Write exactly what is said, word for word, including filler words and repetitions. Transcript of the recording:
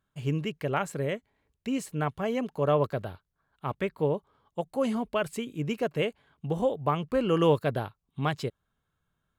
Hindi class ᱨᱮ ᱛᱤᱥ ᱱᱟᱯᱟᱭ ᱮᱢ ᱠᱚᱨᱟᱣ ᱟᱠᱟᱫᱟ ? ᱟᱯᱮ ᱠᱚ ᱚᱠᱚᱭ ᱦᱚᱸ ᱯᱟᱹᱨᱥᱤ ᱤᱫᱤ ᱠᱟᱛᱮ ᱵᱚᱦᱚᱜ ᱵᱟᱝ ᱯᱮ ᱞᱚᱞᱚ ᱟᱠᱟᱫᱟ ᱾ (ᱢᱟᱪᱮᱫ)